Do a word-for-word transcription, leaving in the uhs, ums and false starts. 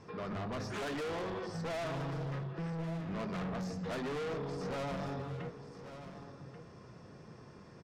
Но нам остается, но нам остается